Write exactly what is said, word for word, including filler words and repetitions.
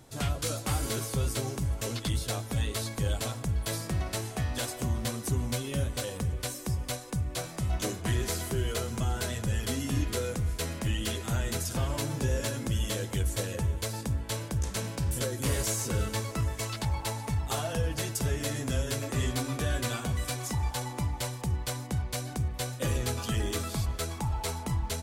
Ich habe alles versucht und ich hab recht gehabt, dass du nun zu mir hältst. Du bist für meine Liebe wie ein Traum, der mir gefällt. Vergesse all die Tränen in der Nacht. Endlich